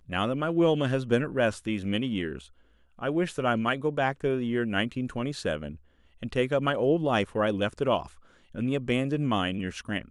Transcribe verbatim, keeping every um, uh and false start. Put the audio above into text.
Now that my Wilma has been at rest these many years, I wish that I might go back to the year nineteen twenty-seven and take up my old life where I left it off, in the abandoned mine near Scranton.